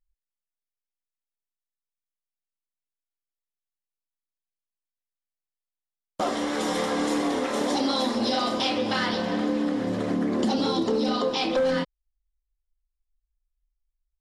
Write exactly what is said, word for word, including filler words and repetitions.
Everybody. Come on, y'all, everybody.